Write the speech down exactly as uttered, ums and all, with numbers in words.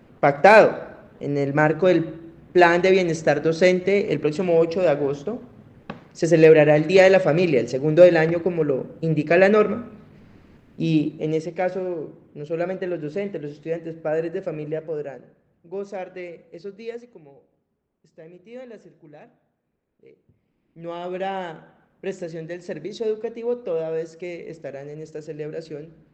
pactado en el marco del Plan de Bienestar Docente. El próximo ocho de agosto se celebrará el Día de la Familia, el segundo del año como lo indica la norma, y en ese caso no solamente los docentes, los estudiantes, padres de familia podrán gozar de esos días, y como está emitido en la circular, eh, no habrá prestación del servicio educativo toda vez que estarán en esta celebración